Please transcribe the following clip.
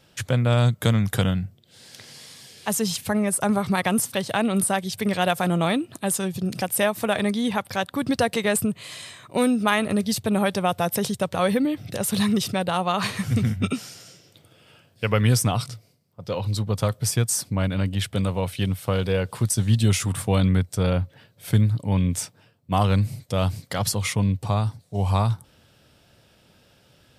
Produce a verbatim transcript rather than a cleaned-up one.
Spender gönnen können? Also ich fange jetzt einfach mal ganz frech an und sage, ich bin gerade auf einer neun. Also ich bin gerade sehr voller Energie, habe gerade gut Mittag gegessen und mein Energiespender heute war tatsächlich der blaue Himmel, der so lange nicht mehr da war. Ja, bei mir ist eine acht. Hatte auch einen super Tag bis jetzt. Mein Energiespender war auf jeden Fall der kurze Videoshoot vorhin mit äh, Finn und Maren. Da gab es auch schon ein paar Oha